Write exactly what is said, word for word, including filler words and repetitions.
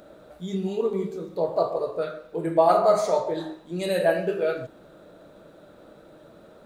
ഈ നൂറ് മീറ്റർ തൊട്ടപ്പുറത്ത് ഒരു ബാർബർ ഷോപ്പിൽ ഇങ്ങനെ രണ്ടു പേർ